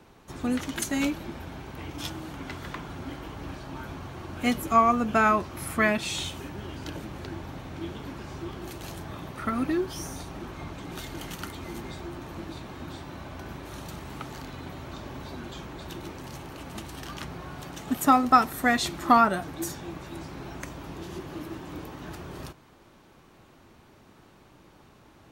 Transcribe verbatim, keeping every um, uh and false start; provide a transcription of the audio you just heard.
What does it say? It's all about fresh produce. It's all about fresh product.